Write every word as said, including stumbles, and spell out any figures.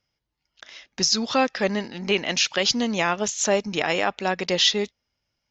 Besucher können in den entsprechenden Jahreszeiten die Eiablage der Schild